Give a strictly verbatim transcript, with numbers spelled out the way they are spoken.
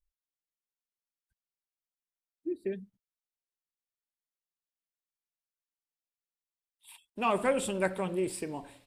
Sì, sì. No, quello sono d'accordissimo.